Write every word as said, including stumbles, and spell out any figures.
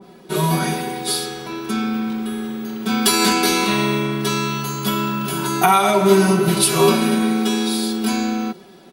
I will rejoice.